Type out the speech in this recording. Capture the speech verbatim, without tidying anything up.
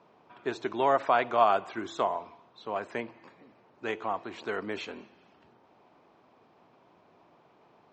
is to glorify God through song. So I think they accomplished their mission.